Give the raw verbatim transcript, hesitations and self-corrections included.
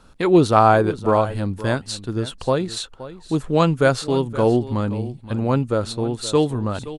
It was I that brought him thence to this place, with one vessel of gold money and one vessel of silver money.